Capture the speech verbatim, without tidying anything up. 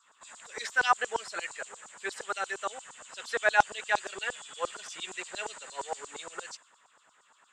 तो इस तरह आपने बॉल सेलेक्ट करना है। फिर से बता देता हूँ, सबसे पहले आपने क्या करना है, बॉल का सीम देखना है, वो दबा हुआ नहीं होना चाहिए।